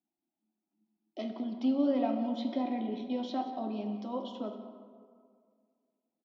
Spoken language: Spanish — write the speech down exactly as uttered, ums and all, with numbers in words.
El cultivo de la música religiosa orientó su actuación.